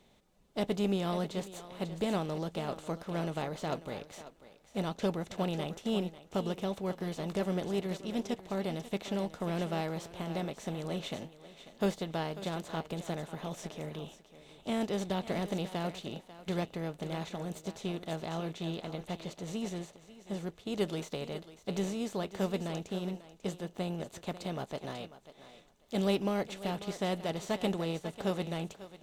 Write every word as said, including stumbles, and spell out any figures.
Epidemiologists had been on the lookout for coronavirus outbreaks. In October of twenty nineteen, public health workers and government leaders even took part in a fictional coronavirus pandemic simulation, hosted by Johns Hopkins Center for Health Security. And as Doctor Anthony Fauci, director of the National Institute of Allergy and Infectious Diseases, has repeatedly stated, a disease like COVID nineteen is the thing that's kept him up at night. In late March, Fauci said that a second wave of COVID nineteen